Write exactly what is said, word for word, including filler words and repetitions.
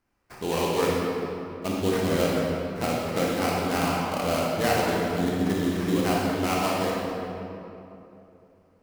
So well, we're unfortunately uh, kind of studying happens now. But uh, yeah, we continue to see what happens now.